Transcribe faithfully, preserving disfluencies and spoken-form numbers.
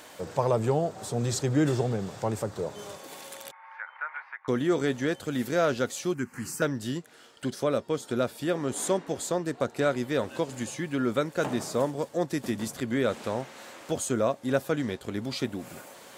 par l'avion sont distribués le jour même par les facteurs. Certains de ces colis auraient dû être livrés à Ajaccio depuis samedi. Toutefois, la Poste l'affirme, cent pour cent des paquets arrivés en Corse du Sud le vingt-quatre décembre ont été distribués à temps. Pour cela, il a fallu mettre les bouchées doubles.